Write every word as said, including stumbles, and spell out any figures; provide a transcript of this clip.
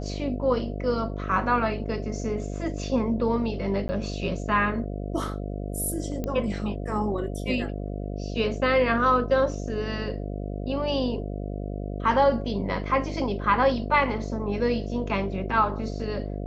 去过一个爬到了一个就是四千多米的那个雪山。哇，四千多米好高，我的天啊！雪山，然后当时因为爬到顶了，它就是你爬到一半的时候，你都已经感觉到就是